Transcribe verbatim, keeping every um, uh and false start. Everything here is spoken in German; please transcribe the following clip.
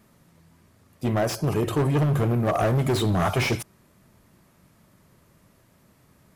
Die meisten Retroviren können nur einige somatische